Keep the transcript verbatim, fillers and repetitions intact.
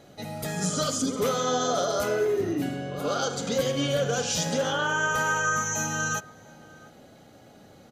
Засыпай под пение дождя.